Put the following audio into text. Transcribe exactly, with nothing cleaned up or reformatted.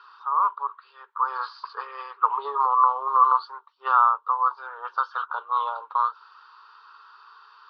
No, porque pues eh, lo mismo, ¿no? Uno no sentía toda esa cercanía, entonces